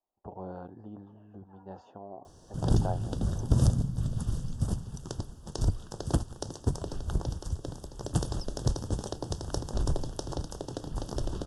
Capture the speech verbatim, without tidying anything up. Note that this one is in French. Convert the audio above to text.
pour euh, l'illumination externe.